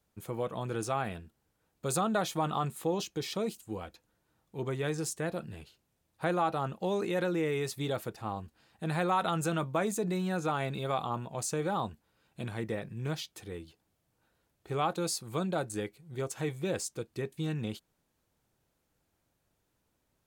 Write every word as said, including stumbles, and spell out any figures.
für was andere seien. Besonders wenn ein Volk bescheucht wird. Aber Jesus tät das nicht. Er lässt an all ihre Lehres wieder vertellen. Und er lässt an seine beise Dinge sein über am als sie wollen. Und er tät nicht träg. Pilatus wundert sich, weil er wisst, dass das wir nicht